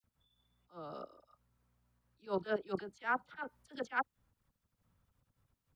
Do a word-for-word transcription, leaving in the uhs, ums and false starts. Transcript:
呃，有个有个家，他这个家